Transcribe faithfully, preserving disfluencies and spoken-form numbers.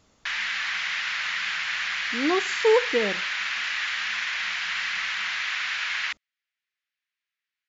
Ну супер!